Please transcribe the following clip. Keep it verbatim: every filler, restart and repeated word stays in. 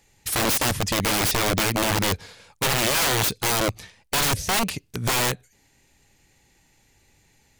fun stuff with you guys here over the, over the years. Um, and I think that